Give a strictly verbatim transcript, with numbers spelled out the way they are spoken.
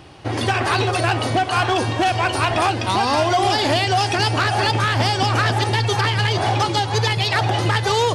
จะทันหรือไม่ทันเทพปาดูเทพปาผ่านผ่านเอาเลยเฮโลสารพัดสารพัดเฮโลห้าสิบเมตรสุดท้ายอะไรก็เกิดขึ้นได้ไงครับมาดู